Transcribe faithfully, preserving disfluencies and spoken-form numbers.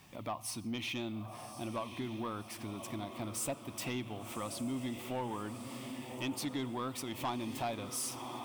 about submission and about good works, because it's going to kind of set the table for us moving forward into good works that we find in Titus.